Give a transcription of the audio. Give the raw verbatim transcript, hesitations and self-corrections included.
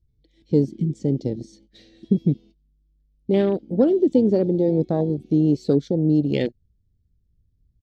his incentives. Now, one of the things that I've been doing with all of the social media